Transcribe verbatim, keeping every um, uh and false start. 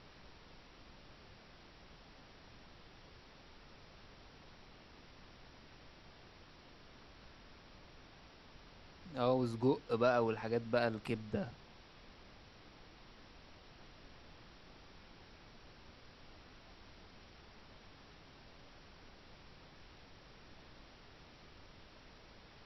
اه، وسجق بقى والحاجات بقى الكبدة.